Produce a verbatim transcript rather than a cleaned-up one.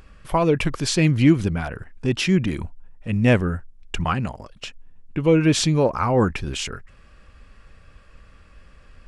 Father took the same view of the matter that you do, and never, to my knowledge, devoted a single hour to the search.